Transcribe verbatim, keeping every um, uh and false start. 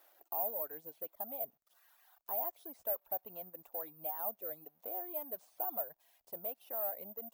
all orders as they come in. I actually start prepping inventory now during the very end of summer to make sure our inventory